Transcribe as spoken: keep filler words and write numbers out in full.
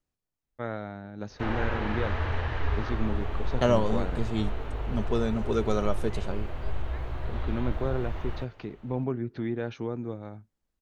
para la Segunda Guerra Mundial. Es decir, como que cosas que no Claro, que cuadran. si no puede, no puede cuadrar las fechas ahí. Lo que no me cuadra las fechas que Bumblebee estuviera ayudando a